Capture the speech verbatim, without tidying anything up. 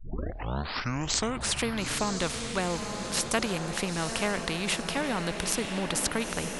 If you're extremely fond of, well, studying the female character, you should carry on the pursuit more discreetly.